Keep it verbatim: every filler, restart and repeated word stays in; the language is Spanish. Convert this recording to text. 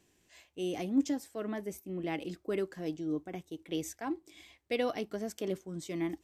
Eh, hay muchas formas de estimular el cuero cabelludo para que crezca, pero hay cosas que le funcionan